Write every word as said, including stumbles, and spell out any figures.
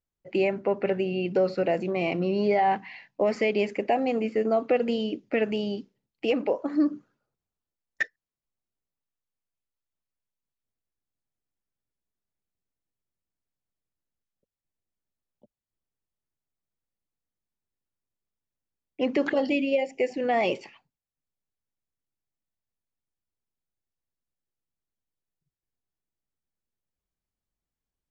tiempo, perdí dos horas y media de mi vida, o series que también dices, no, perdí, perdí tiempo. ¿Y tú cuál dirías que es una de esas?